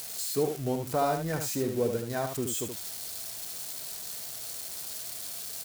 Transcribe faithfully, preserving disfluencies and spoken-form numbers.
Sto Montagna si è guadagnato il suo